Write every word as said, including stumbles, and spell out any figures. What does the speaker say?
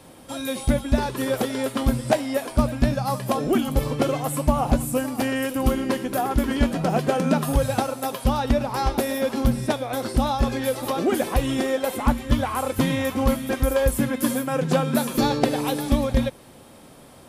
بلش في بلادي عيد والسيء قبل الافضل، والمخبر اصبح الصنديد والمقدام بيتبهدل لك، والارنب صاير عميد والسبع خساره بيكبر، والحي لسعد العربيد وام بريس بتتمرجل لك.